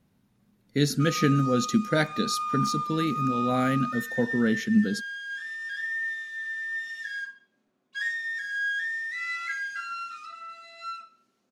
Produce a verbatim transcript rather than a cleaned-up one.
His mission was to practice principally in the line of corporation business.